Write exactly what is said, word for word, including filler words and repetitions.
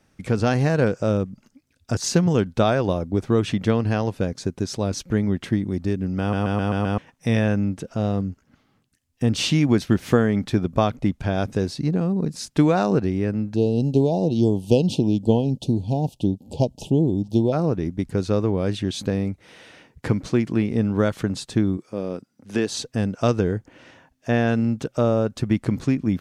because I had a, a a similar dialogue with Roshi Joan Halifax at this last spring retreat we did in Maui, and um, and she was referring to the Bhakti path as, you know, it's duality, and uh, in duality you're eventually going to have to cut through duality, because otherwise you're staying completely in reference to uh, this and other, and uh, to be completely